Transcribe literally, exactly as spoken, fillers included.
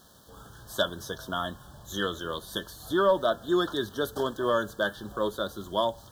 seven six nine, zero zero six zero. That Buick is just going through our inspection process as well.